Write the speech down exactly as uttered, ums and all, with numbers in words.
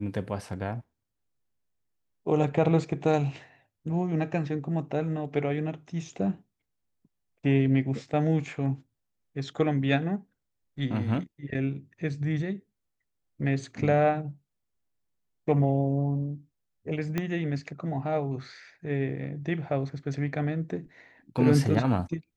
No te puedas sacar. Hola Carlos, ¿qué tal? Uy, una canción como tal, no, pero hay un artista que me gusta mucho. Es colombiano y, Ajá. y él es D J. Mezcla como... un- Él es D J y mezcla como house, eh, deep house específicamente, pero ¿Cómo se entonces llama?